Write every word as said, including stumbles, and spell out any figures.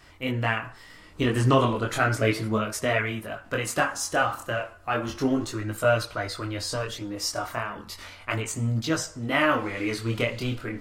in that, you know, there's not a lot of translated works there either, but it's that stuff that I was drawn to in the first place when you're searching this stuff out. And it's just now, really, as we get deeper into